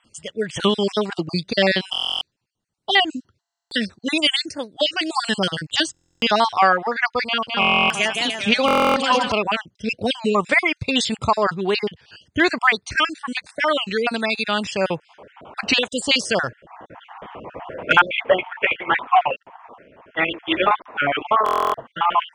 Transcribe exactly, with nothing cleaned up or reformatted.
that were told over the weekend, and, and leading into loving one another. Just, you know, or we're going to bring out Taylor, but I want to take one more very patient caller who waited through the break. Tom from McFarland, you're on the Maggie Dawn Show. What do you have to say, sir? Thanks for taking my call. And, you know, I love how